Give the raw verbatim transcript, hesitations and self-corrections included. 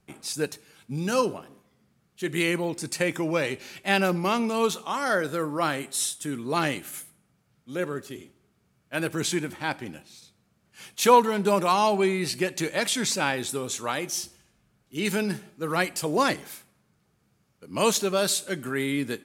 that no one should be able to take away. And among those are the rights to life, liberty, and the pursuit of happiness. Children don't always get to exercise those rights, even the right to life. But most of us agree that